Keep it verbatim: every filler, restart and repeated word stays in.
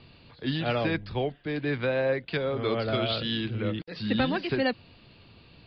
Il s'est trompé d'évêque, notre voilà, Gilles. Oui. C'est pas moi qui ai fait la...